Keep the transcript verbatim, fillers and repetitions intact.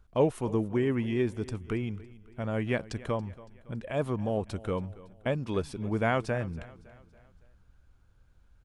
O for the weary years that have been, and are yet to come, and ever more to come, endless and without end.